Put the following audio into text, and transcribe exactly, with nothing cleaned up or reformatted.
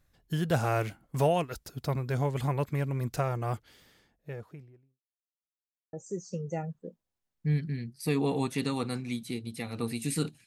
i det här valet, utan det har väl handlat mer om interna eh, skiljelinjer. 事情这样子。嗯嗯，所以我我觉得我能理解你讲的东西，就是